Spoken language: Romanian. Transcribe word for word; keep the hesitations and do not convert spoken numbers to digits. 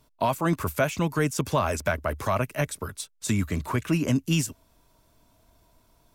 offering professional-grade supplies backed by product experts so you can quickly and easily